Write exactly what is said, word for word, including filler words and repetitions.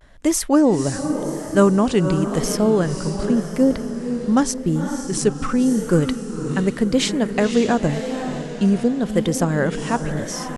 This will, then, though not indeed the sole and complete good, must be the supreme good and the condition of every other, even of the desire of happiness.